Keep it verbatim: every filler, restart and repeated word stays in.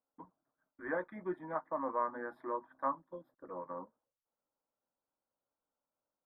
W jakich godzinach planowany jest lot w tamtą stronę?